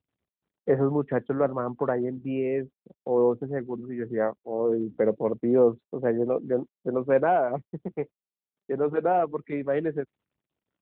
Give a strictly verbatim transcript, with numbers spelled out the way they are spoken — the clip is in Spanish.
Esos muchachos lo armaban por ahí en diez o doce segundos y yo decía, uy, pero por Dios, o sea, yo no, yo, yo no sé nada, yo no sé nada porque imagínense,